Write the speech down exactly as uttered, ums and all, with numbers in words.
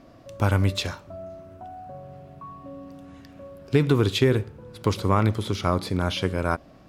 Paramitša. Lep dober večer, spoštovani poslušalci našega radia.